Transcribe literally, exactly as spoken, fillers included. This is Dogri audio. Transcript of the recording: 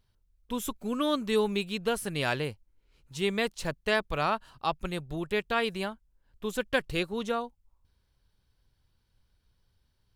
तुस कु'न होंदे ओ मिगी दस्सने आह्‌ले जे में छत्तै परा अपने बूह्‌टे हटाई देआं? तुस ढट्ठे खूह् जाओ।